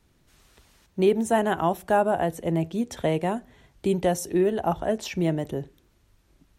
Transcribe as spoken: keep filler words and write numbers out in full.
Neben seiner Aufgabe als Energieträger dient das Öl auch als Schmiermittel.